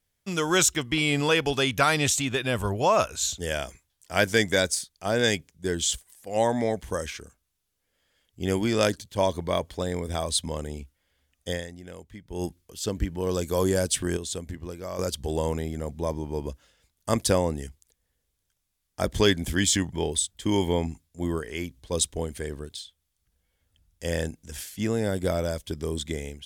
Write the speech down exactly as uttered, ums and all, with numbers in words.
the risk of being labeled a dynasty that never was. Yeah, I think that's, I think there's far more pressure. You know, we like to talk about playing with house money, and, you know, people, some people are like, oh, yeah, it's real. Some people are like, oh, that's baloney, you know, blah, blah, blah, blah. I'm telling you, I played in three Super Bowls. Two of them, we were eight-plus point favorites. And the feeling I got after those games,